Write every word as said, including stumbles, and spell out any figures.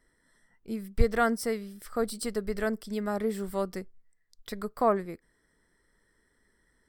I w Biedronce wchodzicie do Biedronki, nie ma ryżu, wody, czegokolwiek.